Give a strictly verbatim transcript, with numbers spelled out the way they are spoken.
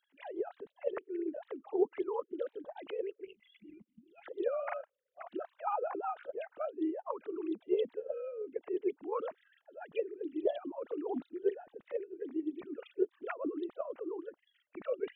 naja, das Peloton, das sind Co-Piloten, das sind Agenten, naja, auf einer Skala nach ja quasi Autonomität äh, getätigt wurde. Also Agenten sind die, die ja am autonomsten sind, also Zellen sind die, die sich unterstützen, aber noch nicht so autonom sind. Die verwischen